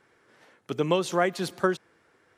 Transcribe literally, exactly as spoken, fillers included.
But the most righteous person